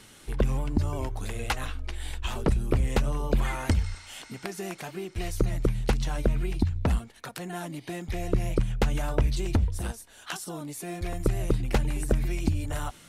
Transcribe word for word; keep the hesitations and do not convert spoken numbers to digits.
You don't know kwena how to get over you. Nipeze ka replacement, nicha ya rebound. Kapena ni pempele, maya weji. Sas, haso ni sevenze, niganize vina.